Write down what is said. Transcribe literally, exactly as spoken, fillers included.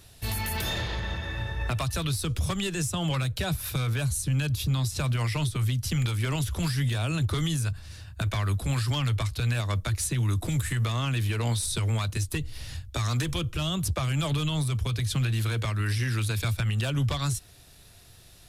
À partir de ce premier décembre, la C A F verse une aide financière d'urgence aux victimes de violences conjugales commises par le conjoint, le partenaire pacsé ou le concubin. Les violences seront attestées par un dépôt de plainte, par une ordonnance de protection délivrée par le juge aux affaires familiales ou par un